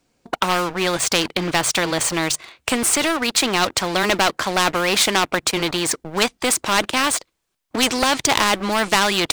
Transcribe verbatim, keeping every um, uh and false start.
Our real estate investor listeners, consider reaching out to learn about collaboration opportunities with this podcast. We'd love to add more value